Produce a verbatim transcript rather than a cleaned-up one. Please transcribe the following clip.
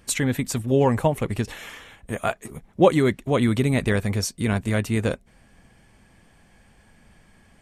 extreme effects of war and conflict. Because uh, what you were what you were getting at there, I think, is you know the idea that